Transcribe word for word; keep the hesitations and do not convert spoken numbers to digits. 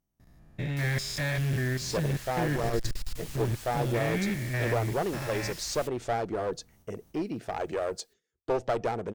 seventy-five yards and forty-five yards, and on running plays of seventy-five yards and eighty-five yards, both by Donovan